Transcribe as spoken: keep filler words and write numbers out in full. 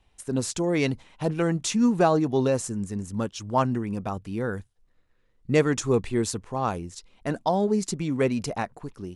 The Nestorian had learned two valuable lessons in his much wandering about the earth: never to appear surprised, and always to be ready to act quickly.